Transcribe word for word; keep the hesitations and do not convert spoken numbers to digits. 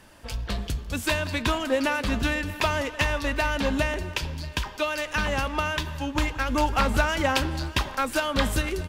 Myself be good and not to drill fight every down the land. Go the Iron Man for we and go a Zion. And so me see